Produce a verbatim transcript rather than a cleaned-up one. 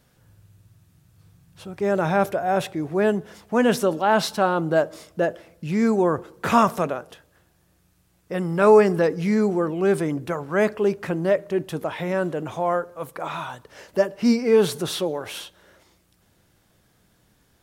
So again, I have to ask you, when, when is the last time that, that you were confident in knowing that you were living directly connected to the hand and heart of God, that He is the source?